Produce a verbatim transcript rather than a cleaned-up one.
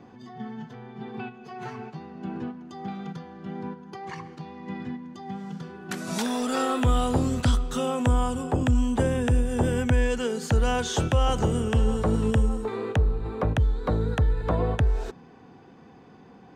Oramалын takkan arun demedi, sıraşmadı.